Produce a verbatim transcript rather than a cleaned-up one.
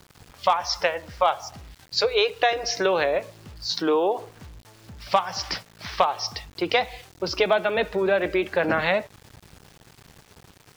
Fast and fast. सो एक time slow है, slow fast fast. ठीक है, उसके बाद हमें पूरा रिपीट करना है.